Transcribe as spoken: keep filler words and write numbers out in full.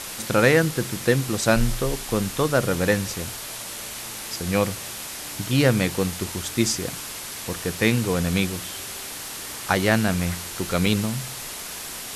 mostraré ante tu templo santo con toda reverencia. Señor, guíame con tu justicia, porque tengo enemigos. Alláname tu camino